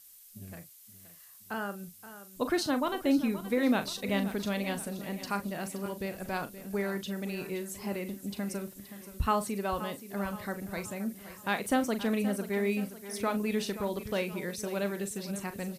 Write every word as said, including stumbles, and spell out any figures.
Okay. Um, well, Christian, I want to thank you very much again for joining us and, and talking to us a little bit about where Germany is headed in terms of policy development around carbon pricing. Uh, it sounds like Germany has a very strong leadership role to play here, so whatever decisions happen